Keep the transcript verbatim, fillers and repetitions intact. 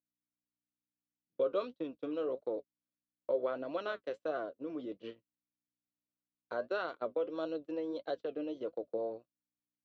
Bɔdɔm tuntum no rokɔ. Ɔwɔ anammɔn akɛse a no mu yɛ duru. Adze a abɔdoma no dze n'enyi akyerɛ do no yɛ kɔkɔɔ.